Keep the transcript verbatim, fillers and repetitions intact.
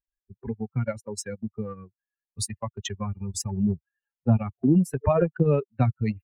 provocarea asta o să-i aducă, o să-i facă ceva rău sau nu. Dar acum se pare că dacă îi